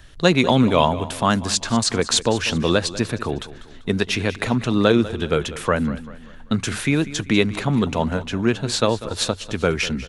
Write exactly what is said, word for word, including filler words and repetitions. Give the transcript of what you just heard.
Lady Ongar would find this task of expulsion the less difficult in that she had come to loathe her devoted friend, and to feel it to be incumbent on her to rid herself of such devotion.